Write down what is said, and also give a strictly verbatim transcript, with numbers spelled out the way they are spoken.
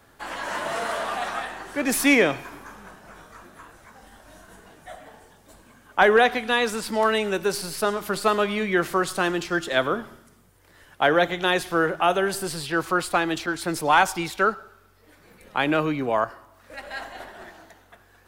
Good to see you. I recognize this morning that this is some, for some of you, your first time in church ever. I recognize for others, this is your first time in church since last Easter. I know who you are.